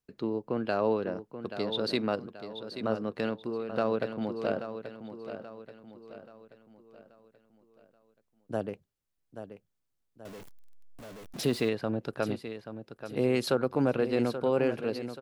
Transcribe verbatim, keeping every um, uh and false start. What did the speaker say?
que tuvo con la obra. Lo pienso así más, más no que no pudo ver la obra como tal. Dale, dale, dale. Sí, sí, eso me toca a mí. Sí, sí, eso me toca a mí. Eh, solo comer relleno por el resto.